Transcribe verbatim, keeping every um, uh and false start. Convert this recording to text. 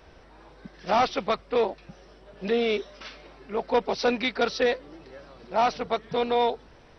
રાષ્ટ્રભક્તોની લોકો પસંદગી કરશે. રાષ્ટ્રભક્તોનો